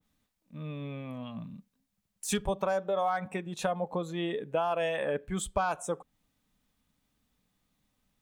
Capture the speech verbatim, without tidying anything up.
mh, si potrebbero anche, diciamo così, dare eh, più spazio